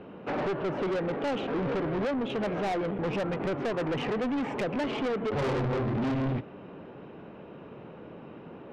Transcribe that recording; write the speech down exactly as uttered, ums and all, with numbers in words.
Pracujemy też, informujemy się nawzajem, możemy pracować dla środowiska, dla siebie.